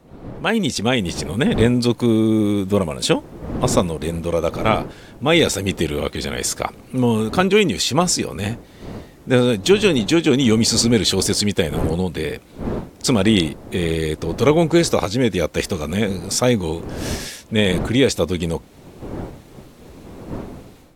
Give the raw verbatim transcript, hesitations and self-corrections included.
毎日毎日のね連続ドラマでしょ。朝の連ドラだから毎朝見てるわけじゃないですか。もう感情移入しますよね。だから徐々に徐々に読み進める小説みたいなもので、つまり、えーと、ドラゴンクエスト初めてやった人がね最後ねクリアした時の